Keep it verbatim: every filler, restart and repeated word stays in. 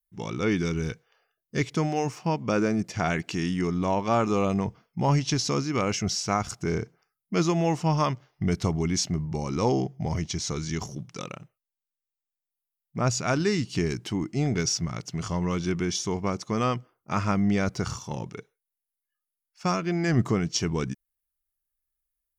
بالایی داره. اکتومورف ها بدنی ترکیبی و لاغر دارن و ماهیچه سازی براشون سخته. مزومورف ها هم متابولیسم بالا و ماهیچه سازی خوب دارن. مسئله‌ای که تو این قسمت میخوام راجبش صحبت کنم اهمیت خوابه. فرقی نمیکنه چه بادی